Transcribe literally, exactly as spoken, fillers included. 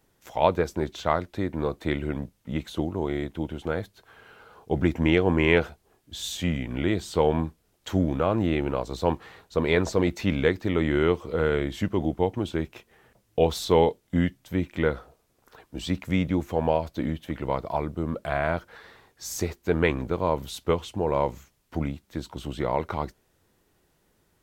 fra Destiny's Child-tiden og til hun gikk solo i to tusen og ett, og blitt mer og mer synlig som toneangivende, altså som, som en som i tillegg til å gjøre uh, supergod popmusikk, også utvikle musikkvideoformatet, utvikle hva et album er, sette mengder av spørsmål av politisk og sosial karakter.